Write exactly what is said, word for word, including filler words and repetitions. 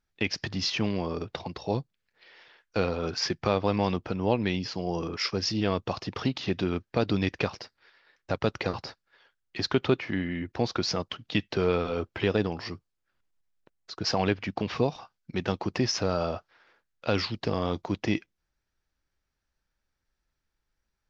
Expédition euh, trente-trois. Euh, c'est pas vraiment un open world, mais ils ont euh, choisi un parti pris qui est de pas donner de cartes. T'as pas de cartes. Est-ce que toi, tu penses que c'est un truc qui te euh, plairait dans le jeu? Parce que ça enlève du confort, mais d'un côté, ça ajoute un côté